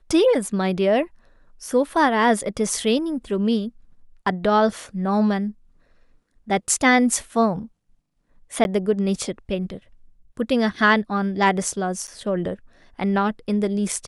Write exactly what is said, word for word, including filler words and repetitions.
Tears, my dear. So far as it is raining through me, Adolphe Norman, that stands firm, said the good natured painter, putting a hand on Ladislaus's shoulder, and not in the least